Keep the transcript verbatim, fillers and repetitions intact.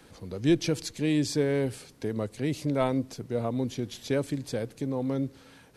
von der Wirtschaftskrise, Thema Griechenland. Wir haben uns jetzt sehr viel Zeit genommen